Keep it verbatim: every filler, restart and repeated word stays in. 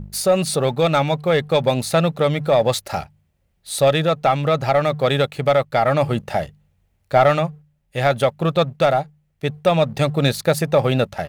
ପାର୍କିନ୍‌ସନ୍‌ସ୍ ରୋଗ ନାମକ ଏକ ବଂଶାନୁକ୍ରମିକ ଅବସ୍ଥା ଶରୀର ତାମ୍ର ଧାରଣ କରିରଖିବାର କାରଣ ହୋଇଥାଏ କାରଣ ଏହା ଯକୃତ ଦ୍ୱାରା ପିତ୍ତ ମଧ୍ୟକୁ ନିଷ୍କାସିତ ହୋଇନଥାଏ ।